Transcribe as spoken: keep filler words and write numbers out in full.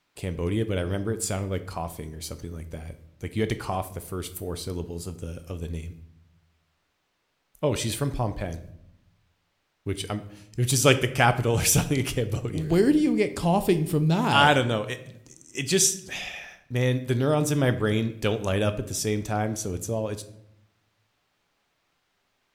Cambodia, but I remember it sounded like coughing or something like that. Like you had to cough the first four syllables of the of the name. Oh, she's from Phnom Penh, which I'm, which is like the capital or something of Cambodia. Where do you get coughing from that? I don't know. It it just, man, the neurons in my brain don't light up at the same time, so it's all it's.